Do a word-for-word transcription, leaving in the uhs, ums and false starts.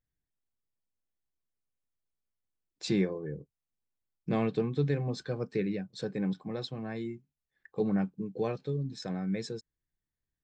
Sí, obvio. No, nosotros, nosotros tenemos cafetería, o sea, tenemos como la zona ahí, como una- un cuarto donde están las mesas.